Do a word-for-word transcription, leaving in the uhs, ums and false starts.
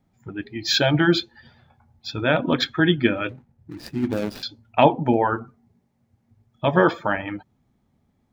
for the descenders. So that looks pretty good. We see this outboard of our frame.